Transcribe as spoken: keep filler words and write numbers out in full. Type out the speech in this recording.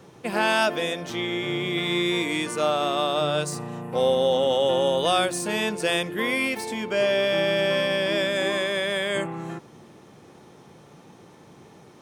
have in Jesus all our sins and griefs to bear.